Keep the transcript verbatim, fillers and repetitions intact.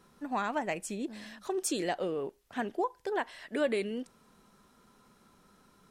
văn hóa và giải trí, ừ. không chỉ là ở Hàn Quốc, tức là đưa đến